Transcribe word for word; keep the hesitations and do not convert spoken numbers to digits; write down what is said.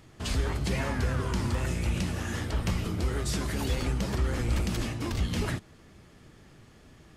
Trip down memory lane, the words circulating my brain.